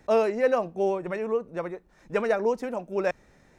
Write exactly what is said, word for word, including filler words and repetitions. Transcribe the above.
เออเรื่องของกูอย่ามาอยากรู้อย่ามาอย่ามาอยากรู้ชีวิตของกูเลย